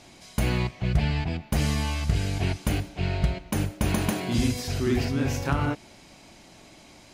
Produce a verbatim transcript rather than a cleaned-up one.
It's Christmas time.